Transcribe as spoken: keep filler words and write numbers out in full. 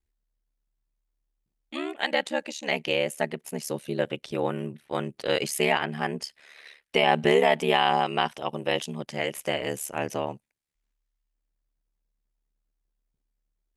Hm, an der türkischen Ägäis, da gibt's nicht so viele Regionen und, äh, ich sehe anhand der Bilder, die er macht, auch in welchen Hotels der ist, also